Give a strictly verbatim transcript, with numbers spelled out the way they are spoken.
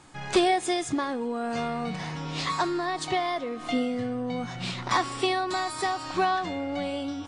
This is my world, a much better view. I feel myself growing.